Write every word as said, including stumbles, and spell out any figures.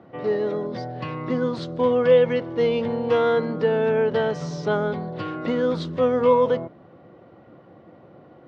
Pills, pills for everything under the sun. Pills for all the